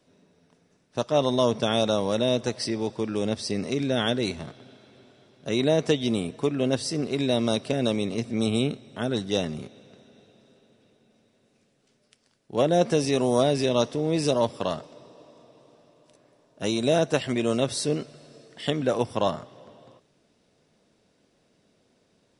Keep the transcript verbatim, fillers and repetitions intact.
فقال الله تعالى: ولا تكسب كل نفس إلا عليها، أي لا تجني كل نفس إلا ما كان من إثمه على الجاني. ولا تزر وازرة وزر أخرى، أي لا تحمل نفس حمل أخرى.